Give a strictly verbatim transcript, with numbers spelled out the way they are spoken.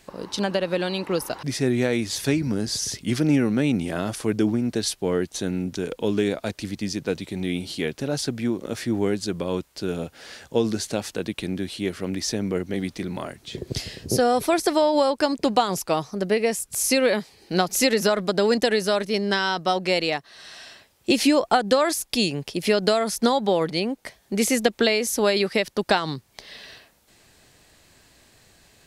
cina de Revelion inclusă. This area is famous, even in Romania, for the winter sports and uh, all the activities that you can do in here. Tell us a, a few words about uh, all the stuff that you can do here from December, maybe till March. So, first of all, welcome to Bansko, the biggest ski, not ski resort, but the winter resort in uh, Bulgaria. If you adore skiing, if you adore snowboarding, this is the place where you have to come.